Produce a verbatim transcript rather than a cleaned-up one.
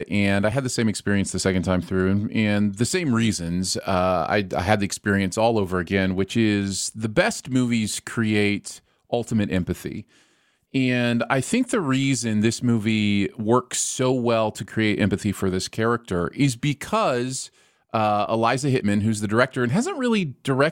And I had the same experience the second time through, and, and the same reasons. Uh, I, I had the experience all over again, which is the best movies create ultimate empathy. And I think the reason this movie works so well to create empathy for this character is because uh, Eliza Hittman, who's the director and hasn't really directed